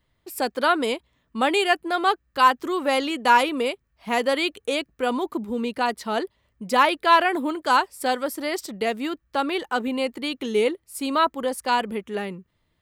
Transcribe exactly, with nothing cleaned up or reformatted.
सत्रह मे मणि रत्नमक कात्रु वैली दाई मे हैदरीक एक प्रमुख भूमिका छल जाहि कारण हुनका सर्वश्रेष्ठ डेब्यू तमिल अभिनेत्रीक लेल सीमा पुरस्कार भेटलनि।